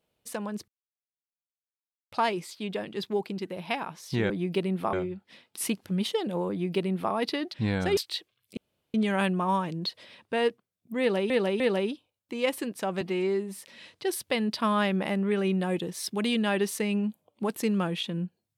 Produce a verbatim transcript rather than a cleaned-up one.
someone's place, you don't just walk into their house. Yeah. You, you get invited, yeah. you seek permission, or you get invited. Yeah. So just in your own mind. But really, really, really, the essence of it is just spend time and really notice. What are you noticing? What's in motion?